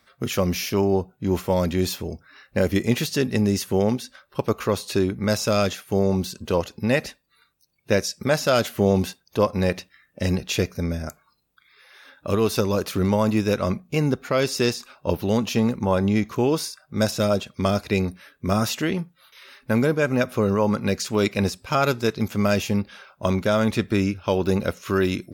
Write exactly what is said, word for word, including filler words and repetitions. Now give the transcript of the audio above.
which I'm sure you'll find useful. Now, if you're interested in these forms, pop across to massage forms dot net. That's massage forms dot net and check them out. I'd also like to remind you that I'm in the process of launching my new course, Massage Marketing Mastery. Now, I'm going to be opening up for enrollment next week, and as part of that information, I'm going to be holding a free